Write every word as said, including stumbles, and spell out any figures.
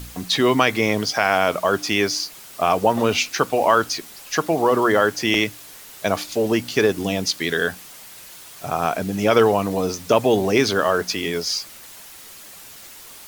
two of my games had R Ts. Uh, one was triple R T, triple rotary R T, and a fully kitted land speeder. Uh, and then the other one was double laser R Ts.